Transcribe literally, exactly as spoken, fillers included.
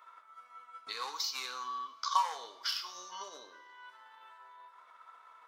流星透书目。